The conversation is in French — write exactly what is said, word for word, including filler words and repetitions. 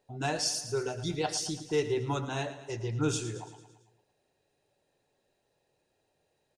naissent de la diversité des monnaies et des mesures.